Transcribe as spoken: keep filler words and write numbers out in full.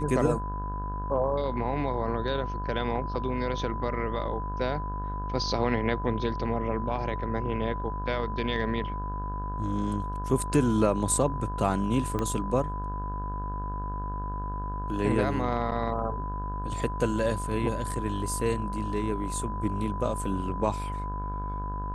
كده. اه، ما هم هو انا جايلك في الكلام، هم خدوني راس البر بقى وبتاع، فسحوني هناك ونزلت مرة البحر كمان هناك وبتاع، والدنيا جميلة. مم. شفت المصب بتاع النيل في راس البر، اللي هي لا، ال- ما الحتة اللي في هي ما- آخر اللسان دي، اللي هي بيصب النيل بقى في البحر.